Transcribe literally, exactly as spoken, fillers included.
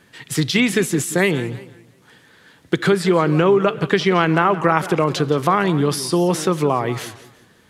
See, Jesus is saying, because you are no, because you are now grafted onto the vine, your source of life